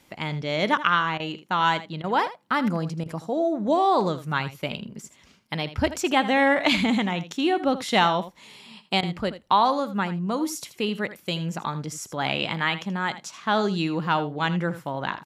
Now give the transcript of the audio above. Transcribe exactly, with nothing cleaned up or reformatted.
ended, I thought, you know what? I'm going to make a whole wall of my things. And I put together an IKEA bookshelf and put all of my most favorite things on display. And I cannot tell you how wonderful that